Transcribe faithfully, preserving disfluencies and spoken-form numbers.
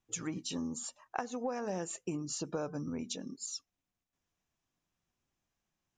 regions as well as in suburban regions.